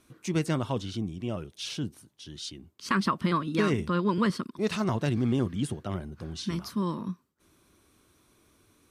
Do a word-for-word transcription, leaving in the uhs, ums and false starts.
具备这样的好奇心，你一定要有赤子之心，像小朋友一样都会问为什么，因为他脑袋里面没有理所当然的东西嘛。没错。